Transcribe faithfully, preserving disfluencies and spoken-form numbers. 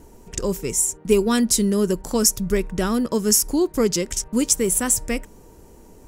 office. They want to know the cost breakdown of a school project which they suspect